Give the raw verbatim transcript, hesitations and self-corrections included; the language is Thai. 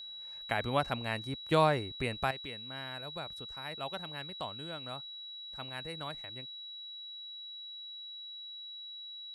กลายเป็นว่าทำงานยิบย่อยเปลี่ยนไปเปลี่ยนมาแล้วแบบสุดท้ายเราก็ทำงานไม่ต่อเนื่องเนาะทำงานได้น้อยแถมยัง